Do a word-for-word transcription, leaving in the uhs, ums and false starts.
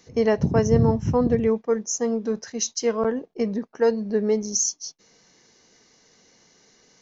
est la troisième enfant de Léopold cinq d'Autriche-Tyrol et de Claude de Médicis.